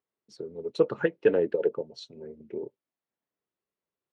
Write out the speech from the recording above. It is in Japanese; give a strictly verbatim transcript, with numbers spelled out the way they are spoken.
そう、まだちょっと入ってないとあれかもしんないんど。